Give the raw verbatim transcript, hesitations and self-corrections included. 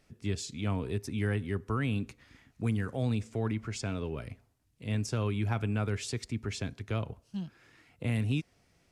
Just, you know, it's you're at your brink when you're only forty percent of the way. And so you have another sixty percent to go. Hmm. And he